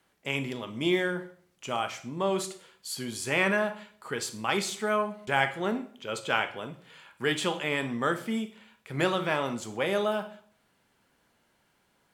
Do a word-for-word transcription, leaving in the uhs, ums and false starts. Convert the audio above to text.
Andy Lemire, Josh Most, Susanna, Chris Maestro, Jacqueline, just Jacqueline, Rachel Ann Murphy, Camila Valenzuela,